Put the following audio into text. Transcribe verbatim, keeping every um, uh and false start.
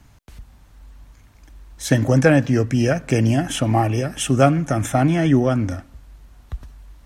Se encuentra en Etiopía, Kenia, Somalia, Sudán, Tanzania y Uganda.